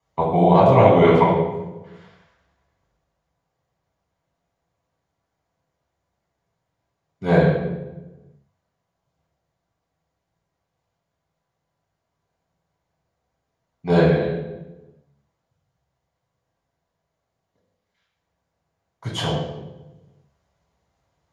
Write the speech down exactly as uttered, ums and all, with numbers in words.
라고 하더라고요. 네. 네. 그쵸.